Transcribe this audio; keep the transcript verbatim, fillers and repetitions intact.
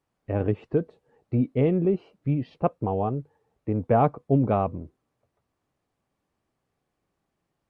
errichtet, die ähnlich wie Stadtmauern den Berg umgaben.